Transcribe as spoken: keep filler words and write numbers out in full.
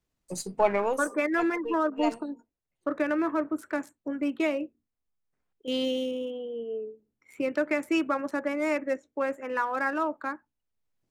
Los ¿Por supólogos qué no mejor recomiendan. buscas, por qué no mejor buscas un D J? Y siento que así vamos a tener después en la hora loca.